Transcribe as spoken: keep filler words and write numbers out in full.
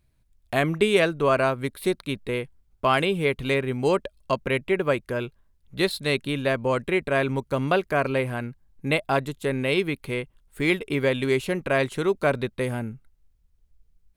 M D L ਦੁਆਰਾ ਵਿਕਸਿਤ ਕੀਤੇ ਪਾਣੀ ਹੇਠਲੇ ਰਿਮੋਟ ਆਪਰੇਟਿਡ ਵਹੀਕਲ, ਜਿਸ ਨੇ ਕਿ ਲੈਬਾਰਟਰੀ ਟ੍ਰਾਇਲ ਮੁਕੰਮਲ ਕਰ ਲਏ ਹਨ, ਨੇ ਅੱਜ ਚੇਨਈ ਵਿਖੇ ਫੀਲਡ ਇਵੈਲੂਏਸ਼ਨ ਟ੍ਰਾਇਲ ਸ਼ੁਰੂ ਕਰ ਦਿੱਤੇ ਹਨ।